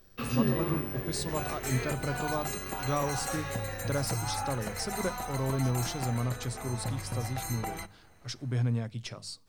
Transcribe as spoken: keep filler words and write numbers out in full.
z nadhledu popisovat a interpretovat události, které se už staly. Jak se bude o roli Miloše Zemana v česko-ruských vztazích mluvit, až uběhne nějaký čas?